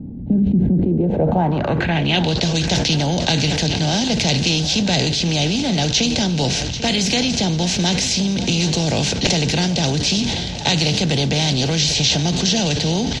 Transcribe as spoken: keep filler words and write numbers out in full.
بێفرۆکانی ئۆکرانیا بۆتە هۆی تەقینەوە و ئاگرکەوتنەوە لە کارگەیەکی بایۆکیمیاوی لە ناوچەی تامبۆف. پارێزگاری تامبۆف ماکسیم یوگۆرۆف لە تەلگرام داوتی ئاگرەکە بەرەبەیانی ڕۆژی سێشەممە کوژاوەتەوە